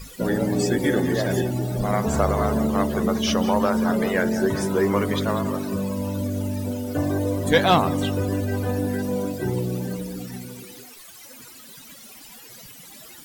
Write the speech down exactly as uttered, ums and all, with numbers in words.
آقای موسیقی رو میشنید. منم سلام عرض می‌کنم خدمت شما و همه عزیزایی که صدای ما رو میشنون. تئاتر